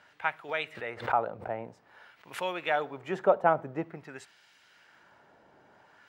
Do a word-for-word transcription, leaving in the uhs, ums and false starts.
pack away today's palette and paints. But before we go, we've just got time to dip into this.